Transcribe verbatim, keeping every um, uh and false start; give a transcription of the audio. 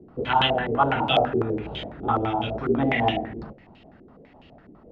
สุดท้ายในบ้านก็คือคุณแม่